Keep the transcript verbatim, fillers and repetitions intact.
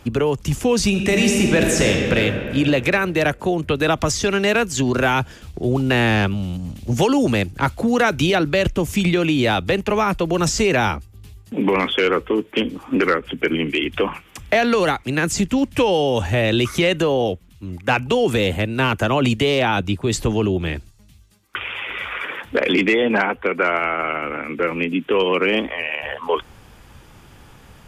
Libro Tifosi interisti per sempre, il grande racconto della passione nerazzurra, un, um, un volume a cura di Alberto Figliolia. Ben trovato, buonasera. Buonasera a tutti, grazie per l'invito. E allora, innanzitutto eh, le chiedo da dove è nata, no, l'idea di questo volume? Beh, l'idea è nata da, da un editore eh, molto